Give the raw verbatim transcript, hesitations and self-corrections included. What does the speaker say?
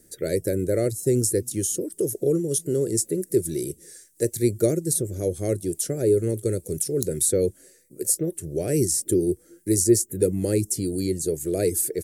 right? And there are things that you sort of almost know instinctively that regardless of how hard you try, you're not going to control them. So it's not wise to resist the mighty wheels of life if